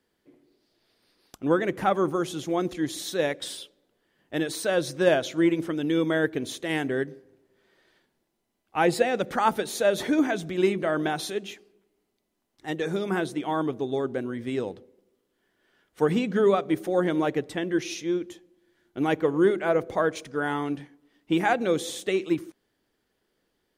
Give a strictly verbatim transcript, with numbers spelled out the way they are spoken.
And we're going to cover verses one through six, and it says this, reading from the New American Standard. Isaiah the prophet says, "Who has believed our message, and to whom has the arm of the Lord been revealed? For he grew up before him like a tender shoot, and like a root out of parched ground. He had no stately